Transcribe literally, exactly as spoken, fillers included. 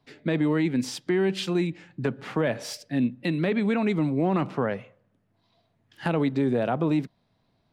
Maybe we're even spiritually depressed, and, and maybe we don't even want to pray. How do we do that? I believe